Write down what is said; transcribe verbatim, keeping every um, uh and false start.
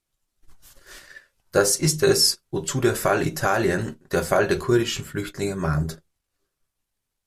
Das ist es, wozu der Fall Italien, der Fall der kurdischen Flüchtlinge mahnt.